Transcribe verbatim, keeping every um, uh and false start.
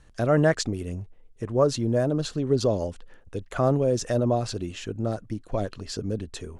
At our next meeting, it was unanimously resolved that Conway's animosity should not be quietly submitted to.